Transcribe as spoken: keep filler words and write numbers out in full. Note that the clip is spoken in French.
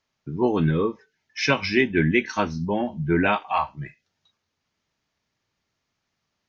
Voronov, chargé de l'écrasement de la armée.